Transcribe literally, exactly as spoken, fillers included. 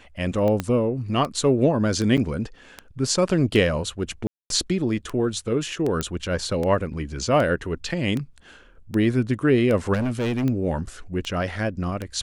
and although not so warm as in England, the southern gales which blow speedily towards those shores which I so ardently desire to attain breathe a degree of renovating warmth which I had not expected.